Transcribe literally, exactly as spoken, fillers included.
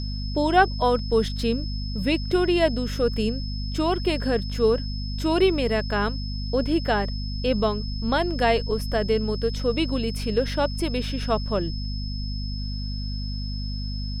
পূরব অউর পশ্চিম, ভিক্টোরিয়া দুশো তিন, চোর কে ঘর চোর, চোরি মেরা কাম, অধিকার এবং মন গায়ে ওস্তাদের মতো ছবিগুলি ছিল সবচেয়ে বেশি সফল।